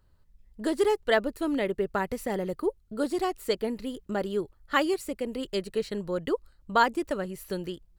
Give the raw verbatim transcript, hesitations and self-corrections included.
గుజరాత్ ప్రభుత్వం నడిపే పాఠశాలలకు గుజరాత్ సెకండరీ మరియు హయ్యర్ సెకండరీ ఎడ్యుకేషన్ బోర్డు బాధ్యత వహిస్తుంది.